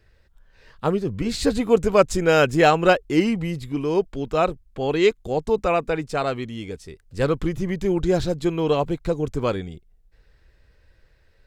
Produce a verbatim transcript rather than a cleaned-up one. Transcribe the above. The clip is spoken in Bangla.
আমি তো বিশ্বাসই করতে পারছি না যে আমরা এই বীজগুলো পোঁতার পরে কত তাড়াতাড়ি চারা বেরিয়ে গেছে, যেন পৃথিবীতে উঠে আসার জন্য ওরা অপেক্ষা করতে পারেনি!